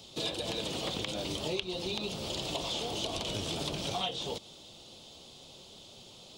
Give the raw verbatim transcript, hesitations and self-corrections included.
هي دي مخصوصة.